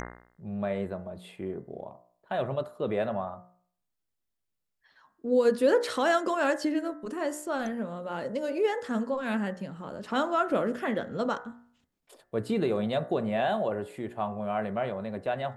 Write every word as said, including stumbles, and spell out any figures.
没怎么去过。它有什么特别的吗？我觉得朝阳公园其实都不太算什么吧，那个玉渊潭公园还挺好的。朝阳公园主要是看人了吧？我记得有一年过年，我是去朝阳公园，里面有那个嘉年